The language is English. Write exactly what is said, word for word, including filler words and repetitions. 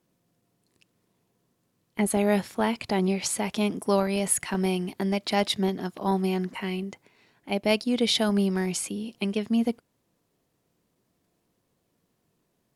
As I reflect on your second glorious coming and the judgment of all mankind, I beg you to show me mercy and give me the